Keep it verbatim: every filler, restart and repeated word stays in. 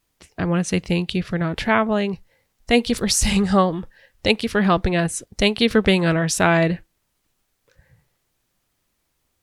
I want to say thank you for not traveling. Thank you for staying home. Thank you for helping us. Thank you for being on our side.